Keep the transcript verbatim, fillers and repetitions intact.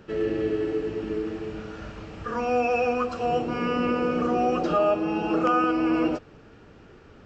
รู้ทุกข์รู้ธรรมรัน